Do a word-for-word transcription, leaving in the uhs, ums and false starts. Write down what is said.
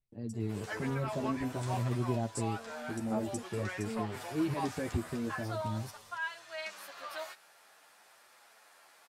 যে শনিবার কারণে কিন্তু আমার দেখা যায় যে রাতে যদি মোবাইল টিপতে আছে, তো এই হ্যাবিটটা ঠিক হয়ে গেছে আমার।